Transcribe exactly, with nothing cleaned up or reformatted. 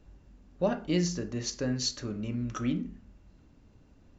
What IS The distance to Nim Green